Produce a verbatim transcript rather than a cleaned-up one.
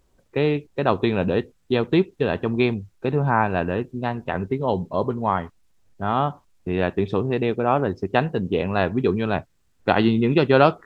cái cái đầu tiên là để giao tiếp với lại trong game, cái thứ hai là để ngăn chặn tiếng ồn ở bên ngoài. Đó thì là tuyển thủ sẽ đeo cái đó là sẽ tránh tình trạng là ví dụ như là tại vì những trò chơi đó